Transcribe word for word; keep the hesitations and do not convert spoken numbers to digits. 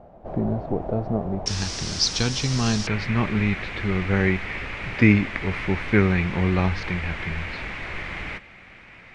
happiness, what does not lead to happiness. Judging mind does not lead to a very deep or fulfilling or lasting happiness.